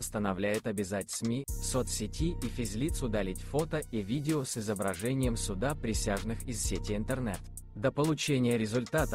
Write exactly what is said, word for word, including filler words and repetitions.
постановляет обязать СМИ, соцсети и физлиц удалить фото и видео с изображением суда присяжных из сети интернет. До получения результата